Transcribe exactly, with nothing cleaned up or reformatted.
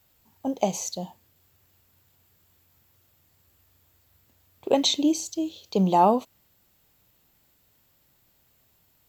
und Äste. Du entschließt dich dem Lauf